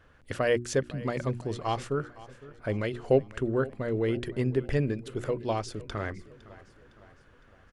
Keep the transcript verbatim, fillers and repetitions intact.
If I accepted my uncle's offer, I might hope to work my way to independence without loss of time.